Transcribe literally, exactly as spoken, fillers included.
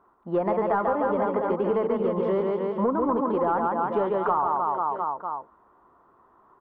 எனது தவறு எனக்கு தெரிகிறது என்று முணுமுணுக்கிறான் ஜெல்கா.